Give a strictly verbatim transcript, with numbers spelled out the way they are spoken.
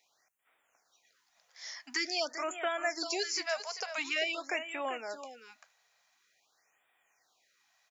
Да нет, просто она ведет себя, будто бы я ее котенок.